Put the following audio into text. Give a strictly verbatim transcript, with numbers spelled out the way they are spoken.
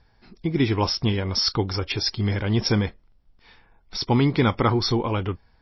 I když vlastně jen skok za českými hranicemi. Vzpomínky na Prahu jsou ale do